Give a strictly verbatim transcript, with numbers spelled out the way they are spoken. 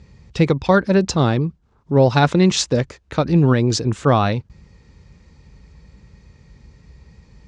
Take a part at a time, roll half an inch thick, cut in rings and fry.